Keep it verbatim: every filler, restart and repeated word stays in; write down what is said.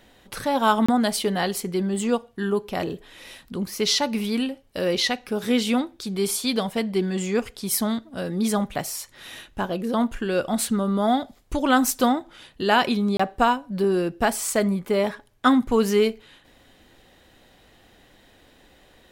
très rarement nationales, c'est des mesures locales. Donc c'est chaque ville euh, et chaque région qui décide en fait des mesures qui sont euh, mises en place. Par exemple, en ce moment, pour l'instant, là, il n'y a pas de passe sanitaire imposé